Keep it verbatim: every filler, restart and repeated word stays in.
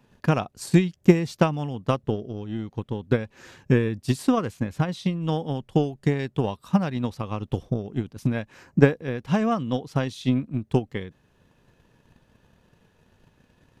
から推計したものだということで、えー、実はですね最新の統計とはかなりの差があるというですね。で、台湾の最新統計